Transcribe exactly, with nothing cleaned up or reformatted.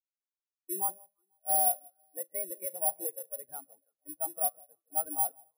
P MOS, uh, let's say in the case of oscillators, for example, in some processes, not in all,